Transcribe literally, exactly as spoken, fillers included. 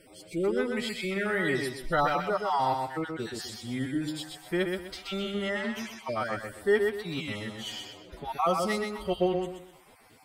Sterling Machinery is proud to offer this used fifteen inch by fifty inch Clausing cold